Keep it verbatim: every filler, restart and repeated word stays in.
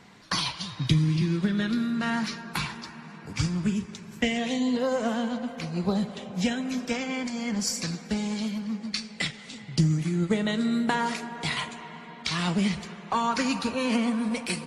Do you remember when we fell in love? We were young and innocent then. Do you remember how it all began? It